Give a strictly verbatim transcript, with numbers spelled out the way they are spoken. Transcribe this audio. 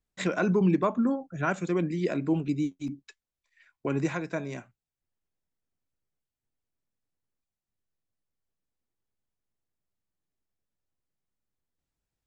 اخر البوم لبابلو مش عارف تقريبا ليه البوم جديد ولا دي حاجه تانية.